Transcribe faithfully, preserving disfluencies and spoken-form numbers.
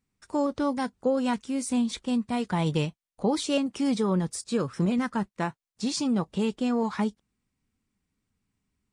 高等学校野球選手権大会で甲子園球場の土を踏めなかった自身の経験を背景。